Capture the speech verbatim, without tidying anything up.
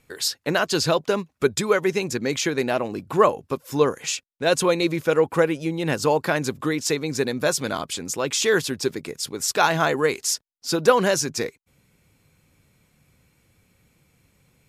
And not just help them, but do everything to make sure they not only grow, but flourish. That's why Navy Federal Credit Union has all kinds of great savings and investment options like share certificates with sky-high rates. So don't hesitate.